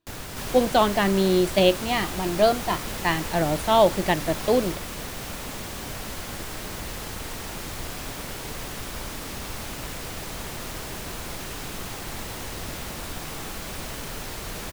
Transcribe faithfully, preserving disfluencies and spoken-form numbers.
วงจรการมีเซ็กซ์เนี่ยมันเริ่มจากการ arousal คือการกระตุ้น